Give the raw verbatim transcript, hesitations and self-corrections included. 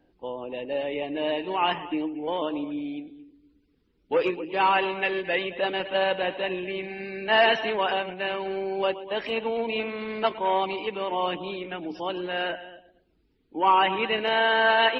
قال لا ينال عهد الظالمين وإذ جعلنا البيت مثابة للناس وأمنا واتخذوا من مقام إبراهيم مصلى وعهدنا